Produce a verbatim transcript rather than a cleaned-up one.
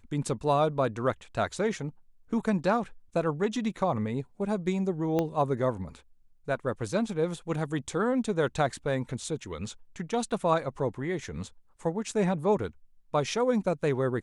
been supplied by direct taxation, who can doubt that a rigid economy would have been the rule of the government, that representatives would have returned to their tax-paying constituents to justify appropriations for which they had voted by showing that they were